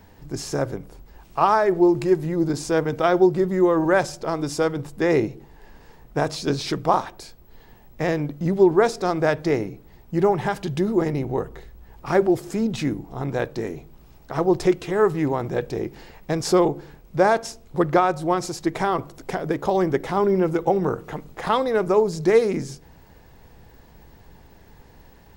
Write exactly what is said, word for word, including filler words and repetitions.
the seventh. I will give you the seventh. I will give you a rest on the seventh day. That's the Shabbat. And you will rest on that day. You don't have to do any work. I will feed you on that day. I will take care of you on that day. And so that's what God wants us to count. They call it the counting of the Omer, counting of those days.